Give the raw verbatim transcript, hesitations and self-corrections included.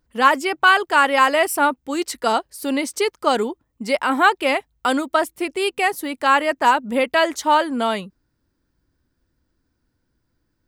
राज्यपाल कार्यालयसँ पूछि कऽ सुनिश्चित करू जे अहाँकेँ अनुपस्थितिकेँ स्वीकार्यता भेटल छल नहि।